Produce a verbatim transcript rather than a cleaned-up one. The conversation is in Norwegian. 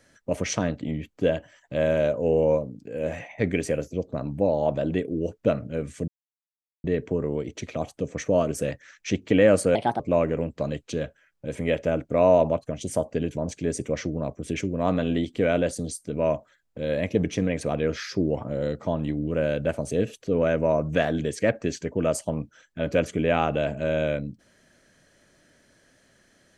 var for sent ute, eh, og eh, høyresiden til Tottenham var veldig åpen for det Porro ikke klarte å forsvare seg skikkelig, og så er det klart at laget rundt han ikke fungerte helt bra, ble kanskje satt i litt vanskelige situasjoner og posisjoner, men likevel, jeg synes det var eh, egentlig bekymringsverdig å se eh, hva han gjorde defensivt, og jeg var veldig skeptisk til hvordan han eventuelt skulle gjøre det. Eh,